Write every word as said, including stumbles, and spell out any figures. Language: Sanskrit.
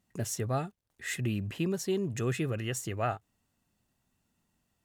अस्य वा श्रीभीमसेन् जोषिवर्यस्य वा ?